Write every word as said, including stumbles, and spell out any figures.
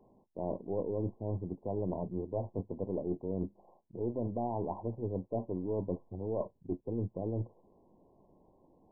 وين ساينس بيتكلم عن بيحصل في دار الأيتام، بعيدا بقى عن الأحداث اللي كانت بتحصل جوه، بس هو بيتكلم فعلا